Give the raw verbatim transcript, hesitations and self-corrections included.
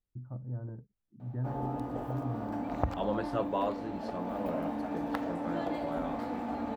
ka- yani genel olarak düşünüyorum yani. Ama mesela bazı insanlar var artık gerçekten bayağı bayağı